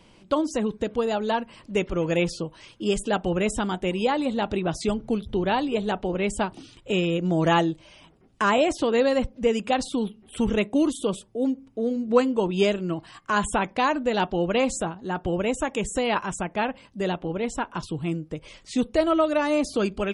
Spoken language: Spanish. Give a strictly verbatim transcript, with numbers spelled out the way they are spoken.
entonces usted puede hablar de progreso, y es la pobreza material, y es la privación cultural, y es la pobreza eh, moral. A eso debe de dedicar su, sus recursos un, un buen gobierno, a sacar de la pobreza, la pobreza que sea, a sacar de la pobreza a su gente. Si usted no logra eso y por el